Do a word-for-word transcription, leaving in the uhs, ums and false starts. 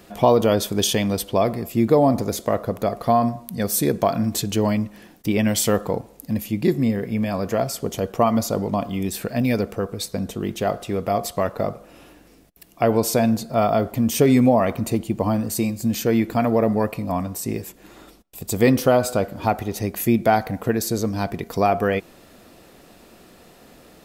Apologize for the shameless plug. If you go onto the spark hub dot com, you'll see a button to join the inner circle. And if you give me your email address, which I promise I will not use for any other purpose than to reach out to you about SparkHub, I will send, uh, I can show you more. I can take you behind the scenes and show you kind of what I'm working on and see if, if it's of interest. I'm happy to take feedback and criticism, happy to collaborate.